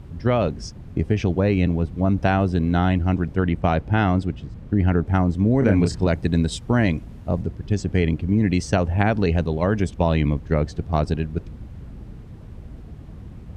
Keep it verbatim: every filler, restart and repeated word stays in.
drugs. The official weigh-in was one thousand nine hundred thirty-five pounds, which is three hundred pounds more than was collected in the spring. Of the participating communities, South Hadley had the largest volume of drugs deposited with